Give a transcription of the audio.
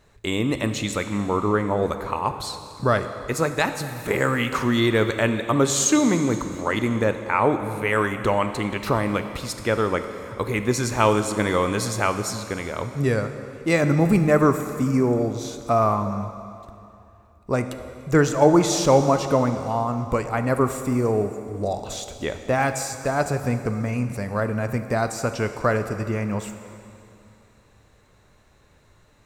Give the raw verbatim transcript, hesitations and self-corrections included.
in and she's like murdering all the cops. Right. It's like, that's very creative, and I'm assuming like writing that out, very daunting to try and like piece together like, okay, this is how this is going to go and this is how this is going to go. Yeah. Yeah, and the movie never feels um, like there's always so much going on, but I never feel lost. Yeah. That's that's I think the main thing, right? And I think that's such a credit to the Daniels